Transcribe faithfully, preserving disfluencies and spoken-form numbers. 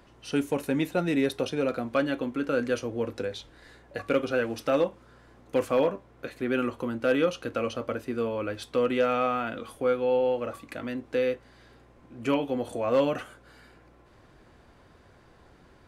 Soy Force Mithrandir y esto ha sido la campaña completa del Gears of War tres. Espero que os haya gustado. Por favor, escribid en los comentarios qué tal os ha parecido la historia, el juego, gráficamente, yo como jugador.